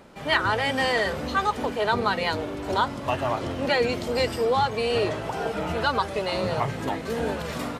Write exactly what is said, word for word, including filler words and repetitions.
그냥 아래는 파넣고 계란말이랑 그나? 맞아 맞아. 그러니까 이 두 개 조합이 기가 막히네. 맛있어. 음.